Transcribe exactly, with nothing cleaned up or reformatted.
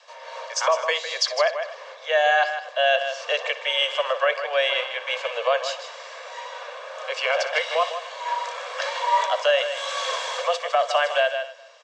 It's bumpy, it's wet. Yeah, uh, it could be from a breakaway, it could be from the bunch. If you had to pick one? I'd say it must be about time that